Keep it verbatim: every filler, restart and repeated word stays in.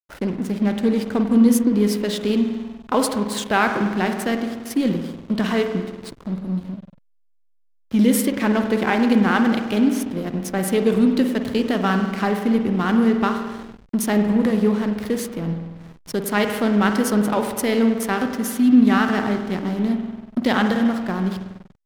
finden sich natürlich Komponisten, die es verstehen, ausdrucksstark und gleichzeitig zierlich, unterhaltend zu komponieren. Die Liste kann noch durch einige Namen ergänzt werden. Zwei sehr berühmte Vertreter waren Carl Philipp Emanuel Bach und sein Bruder Johann Christian. Zur Zeit von Matthesons Aufzählung zarte sieben Jahre alt der eine und der andere noch gar nicht